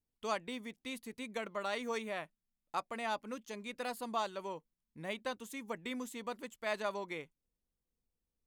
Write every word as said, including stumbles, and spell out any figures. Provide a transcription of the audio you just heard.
ਤੁਹਾਡੀ ਵਿੱਤੀ ਸਥਿਤੀ ਗੜਬੜਾਈ ਹੋਈ ਹੈ! ਆਪਣੇ ਆਪ ਨੂੰ ਚੰਗੀ ਤਰ੍ਹਾਂ ਸੰਭਾਲ ਲਵੋ, ਨਹੀਂ ਤਾਂ ਤੁਸੀਂ ਵੱਡੀ ਮੁਸੀਬਤ ਵਿੱਚ ਪੈ ਜਾਵੋਗੇ।